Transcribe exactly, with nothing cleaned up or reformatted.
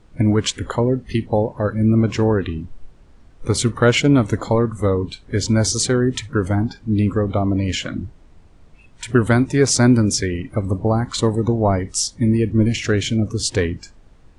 in which the colored people are in the majority. The suppression of the colored vote is necessary to prevent Negro domination. To prevent the ascendancy of the blacks over the whites in the administration of the state,